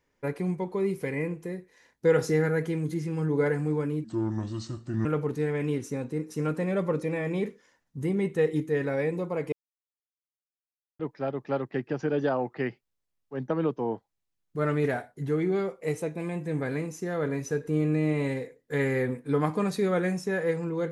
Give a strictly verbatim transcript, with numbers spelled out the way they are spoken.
verdad que es un poco diferente, pero sí es verdad que hay muchísimos lugares muy bonitos. No sé si has tenido la oportunidad de venir. Si no, ti- si no has tenido la oportunidad de venir, dime y te, y te la vendo para que... Claro, claro, claro, ¿qué hay que hacer allá? Ok, cuéntamelo todo. Bueno, mira, yo vivo exactamente en Valencia. Valencia tiene... eh, lo más conocido de Valencia es un lugar